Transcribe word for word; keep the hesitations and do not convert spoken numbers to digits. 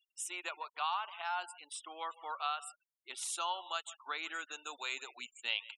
see that what God has in store for us is so much greater than the way that we think.